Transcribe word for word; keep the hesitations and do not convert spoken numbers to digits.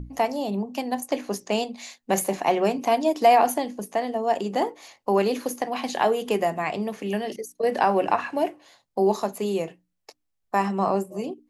تانية، يعني ممكن نفس الفستان بس في ألوان تانية تلاقي أصلا الفستان اللي هو ايه ده، هو ليه الفستان وحش قوي كده مع انه في اللون الأسود أو الأحمر هو خطير. فاهمة قصدي؟